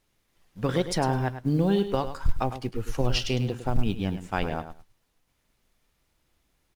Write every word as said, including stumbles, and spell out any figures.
Britta hat null Bock auf die bevorstehende Familienfeier.